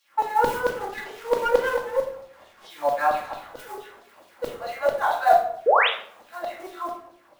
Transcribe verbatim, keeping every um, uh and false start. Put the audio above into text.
หมดครับ